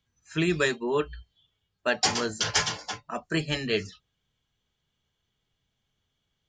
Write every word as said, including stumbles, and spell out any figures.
flee by boat, but was apprehended.